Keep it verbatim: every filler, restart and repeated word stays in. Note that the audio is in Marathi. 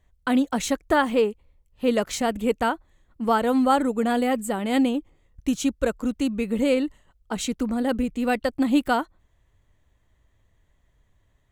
आणि अशक्त आहे हे लक्षात घेता, वारंवार रुग्णालयात जाण्याने तिची प्रकृती बिघडेल अशी तुम्हाला भीती वाटत नाही का?